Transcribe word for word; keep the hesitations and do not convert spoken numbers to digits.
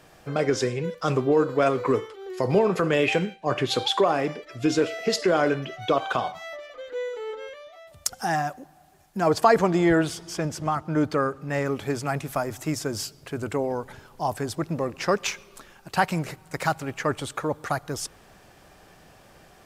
magazine and the Wordwell Group. For more information or to subscribe, visit history ireland dot com. Uh, now, it's five hundred years since Martin Luther nailed his ninety-five Theses to the door of his Wittenberg church, attacking the Catholic Church's corrupt practice